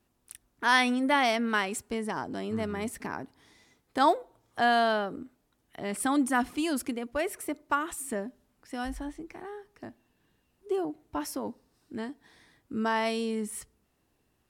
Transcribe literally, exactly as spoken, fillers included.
ainda é mais pesado, ainda uhum. é mais caro. Então, uh, é, são desafios que depois que você passa, você olha e fala assim, caraca, deu, passou, né? Mas